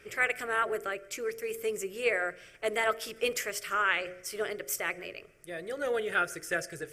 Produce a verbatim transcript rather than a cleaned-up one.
And try to come out with like two or three things a year, and that'll keep interest high so you don't end up stagnating. Yeah, and you'll know when you have success because it